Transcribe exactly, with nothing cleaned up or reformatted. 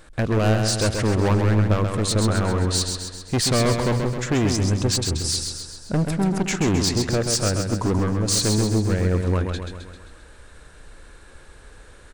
At last, after wandering about for some hours, he saw a clump of trees in the distance, and through the trees he caught sight of the glimmer of a single ray of light.